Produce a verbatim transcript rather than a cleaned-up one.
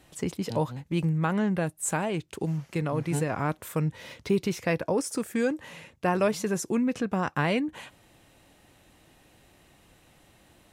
Tatsächlich auch mhm. wegen mangelnder Zeit, um genau mhm. diese Art von Tätigkeit auszuführen. Da leuchtet das unmittelbar ein.